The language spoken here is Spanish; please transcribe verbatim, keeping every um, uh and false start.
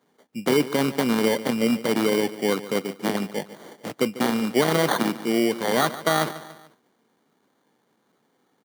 de contenido en un periodo corto de tiempo. Esto es bien bueno si tú redactas